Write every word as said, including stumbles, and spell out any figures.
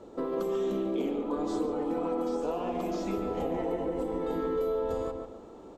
Ilman suojat saisi